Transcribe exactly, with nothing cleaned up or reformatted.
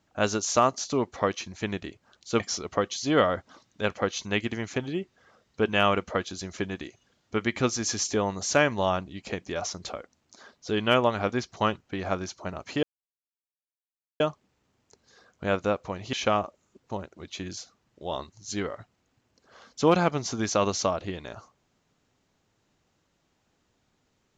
as it starts to approach infinity. So it approaches zero, it approached negative infinity, but now it approaches infinity. But because this is still on the same line, you keep the asymptote. So you no longer have this point, but you have this point up here. We have that point here, sharp point, which is one, zero. So what happens to this other side here now?